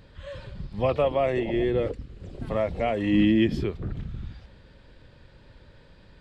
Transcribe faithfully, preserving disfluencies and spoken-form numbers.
Bota a barrigueira pra cá, isso.